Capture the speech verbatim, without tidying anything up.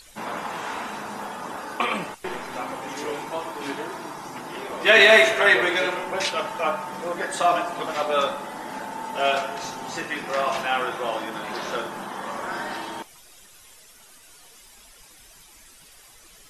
Yeah, yeah, he's great. We're going to we'll get Simon to come and have a uh, sit in for half an hour as well, you know. So.